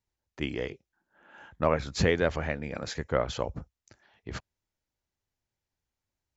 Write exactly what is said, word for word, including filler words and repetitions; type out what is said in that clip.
D A, når resultatet af forhandlingerne skal gøres op.